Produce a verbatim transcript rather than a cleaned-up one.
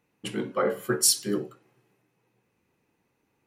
By Fritz Spiegel.